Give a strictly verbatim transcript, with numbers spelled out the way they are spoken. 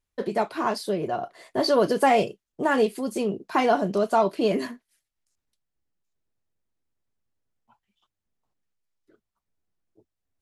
比较怕水的，但是我就在那里附近拍了很多照片。